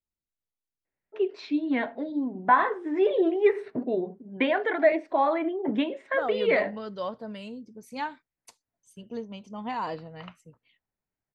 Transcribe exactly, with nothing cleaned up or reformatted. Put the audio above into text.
Que tinha um basilisco dentro da escola e ninguém sabia. Não, e o Dumbledore também, tipo assim, ah, simplesmente não reage, né? Assim,